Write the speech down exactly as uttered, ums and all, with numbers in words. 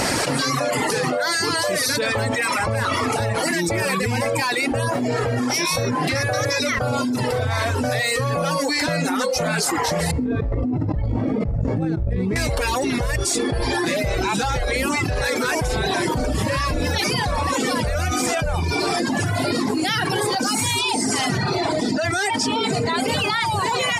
Una chica que te parezca linda. Va buscando para un match. A dos mío, hay match. No, pero se lo pasa a esta. No hay match.